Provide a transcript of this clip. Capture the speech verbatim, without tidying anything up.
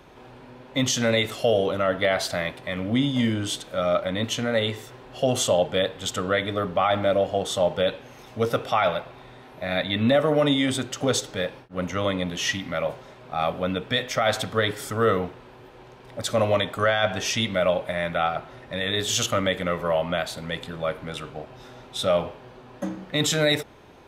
inch and an eighth hole in our gas tank, and we used uh, an inch and an eighth hole saw bit, just a regular bimetal hole saw bit with a pilot. Uh, you never want to use a twist bit when drilling into sheet metal. Uh, when the bit tries to break through, it's going to want to grab the sheet metal, and uh, and it's just going to make an overall mess and make your life miserable. So, inch and an eighth